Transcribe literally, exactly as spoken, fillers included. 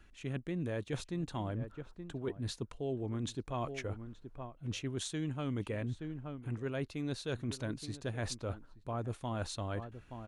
She had been there just in time just in to time witness the poor woman's departure, departure, and she was soon home again soon home and relating the circumstances to Hester by the fireside.